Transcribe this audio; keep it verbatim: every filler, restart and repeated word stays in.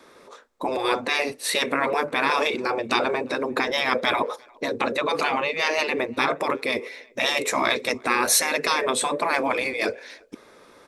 como antes siempre lo hemos esperado y lamentablemente nunca llega, pero el partido contra Bolivia es elemental porque de hecho el que está cerca de nosotros es Bolivia